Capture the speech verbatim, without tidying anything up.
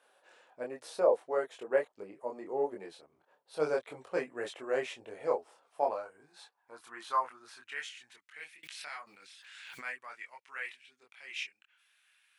and itself works directly on the organism, so that complete restoration to health follows as the result of the suggestions of perfect soundness made by the operator to the patient.